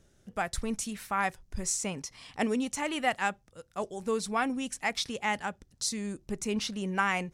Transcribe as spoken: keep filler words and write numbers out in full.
by twenty-five percent. And when you tally that up, uh, those one weeks actually add up to potentially nine